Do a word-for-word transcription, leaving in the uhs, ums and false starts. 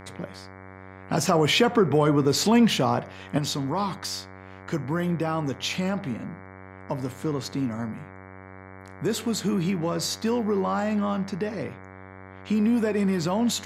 place. That's how a shepherd boy with a slingshot and some rocks could bring down the champion of the Philistine army. This was who he was still relying on today. He knew that in his own strength,